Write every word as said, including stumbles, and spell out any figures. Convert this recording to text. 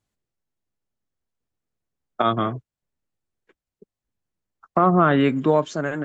हाँ हाँ हाँ हाँ, ये एक दो ऑप्शन है